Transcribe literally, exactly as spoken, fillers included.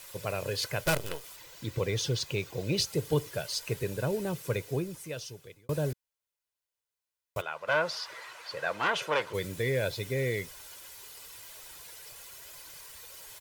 o para rescatarlo. Y por eso es que con este podcast, que tendrá una frecuencia superior al palabras, será más frecuente, así que